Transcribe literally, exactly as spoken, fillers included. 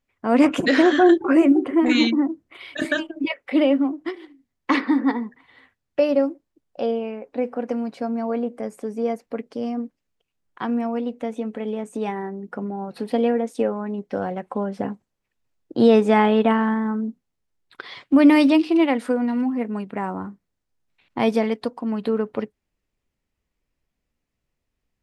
Ahora que tengo en cuenta, Sí. sí, yo creo. Pero eh, recordé mucho a mi abuelita estos días porque a mi abuelita siempre le hacían como su celebración y toda la cosa. Y ella era, bueno, ella en general fue una mujer muy brava. A ella le tocó muy duro porque